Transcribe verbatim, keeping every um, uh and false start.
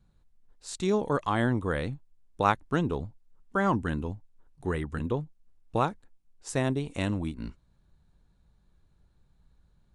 Steel or iron gray, black brindle, brown brindle, gray brindle, black, sandy, and wheaten.